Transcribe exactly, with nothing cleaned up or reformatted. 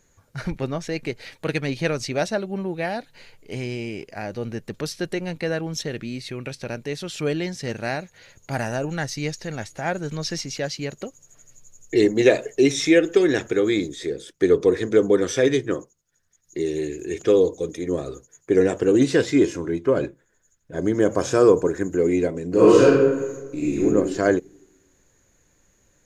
Pues no sé, que porque me dijeron, si vas a algún lugar eh, a donde te, pues, te tengan que dar un servicio, un restaurante, eso suelen cerrar para dar una siesta en las tardes. No sé si sea cierto. Eh, mira, es cierto en las provincias, pero por ejemplo en Buenos Aires no, eh, es todo continuado. Pero en las provincias sí es un ritual. A mí me ha pasado, por ejemplo, ir a Mendoza y uno sale